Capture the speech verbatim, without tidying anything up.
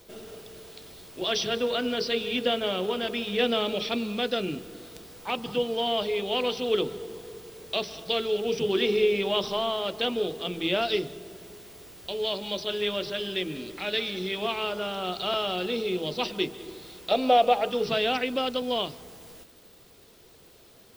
وأشهد أن سيدنا ونبينا محمدًا عبد الله ورسوله أفضل رسله وخاتم أنبيائه. اللهم صل وسلم عليه وعلى آله وصحبه. أما بعد، فيا عباد الله،